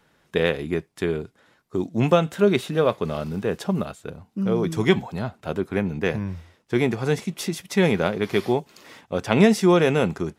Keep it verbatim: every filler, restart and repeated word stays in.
때 이게 저 그 운반 트럭에 실려 갖고 나왔는데 처음 나왔어요. 그리고 음. 저게 뭐냐 다들 그랬는데 음. 저게 이제 화성 십칠 형이다 이렇게 했고 어, 작년 시월에는 그